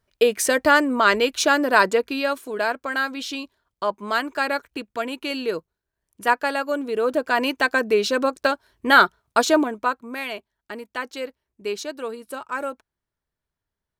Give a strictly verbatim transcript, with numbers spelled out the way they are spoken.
एकसठान मानेकशान राजकीय फुडारपणाविशीं अपमानकारक टिप्पणी केल्यो, जाका लागून विरोधकांनी ताका देशभक्त ना अशें म्हणपाक मेळ्ळें आनी ताचेर देशद्रोहीचो आरोप